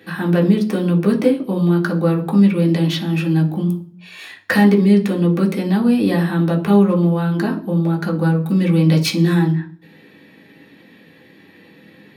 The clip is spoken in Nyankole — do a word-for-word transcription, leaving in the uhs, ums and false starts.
ahamba Milton Obote omu mwaka gwa rukumi rwenda nshanju na gumwe, kandi Milton Obote nawe yahamba Paulo Muwanga omu mwaka gwa rukumi rwenda kinaana.